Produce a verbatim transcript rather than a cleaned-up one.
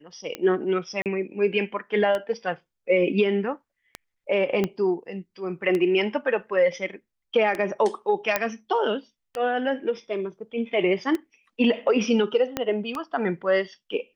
no sé, no, no sé muy, muy bien por qué lado te estás eh, yendo eh, en tu, en tu emprendimiento, pero puede ser que hagas o, o que hagas todos, todos los, los temas que te interesan. Y, y si no quieres hacer en vivos, también puedes que